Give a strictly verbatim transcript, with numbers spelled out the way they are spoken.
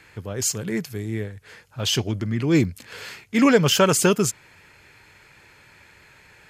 חברה ישראלית, והיא השירות במילואים. אילו למשל הסרט הזה